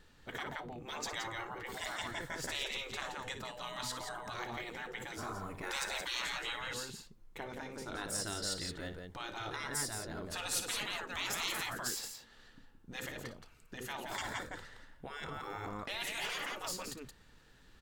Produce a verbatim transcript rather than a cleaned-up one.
A couple months ago, remember people were staging to get the lowest score Black Panther because oh my God. Disney banned viewers kind of thing. So that's so stupid. But uh, that's so dumb. So despite their best efforts, they failed. They failed. Wow. And if you haven't listened